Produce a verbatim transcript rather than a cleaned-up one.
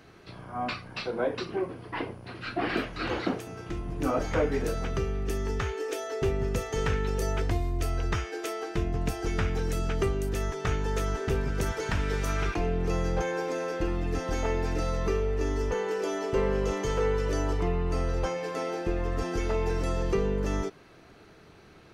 Uh, the night before? No, it's gotta be this one.